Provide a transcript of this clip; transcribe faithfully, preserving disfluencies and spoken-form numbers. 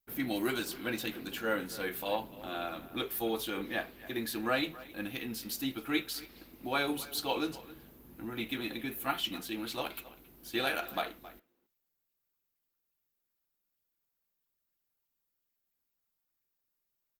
a few more rivers. We've only taken the Treryn so far. Uh, look forward to um, yeah, getting some rain and hitting some steeper creeks, Wales, Scotland, and really giving it a good thrashing and seeing what it's like. See you later. Bye.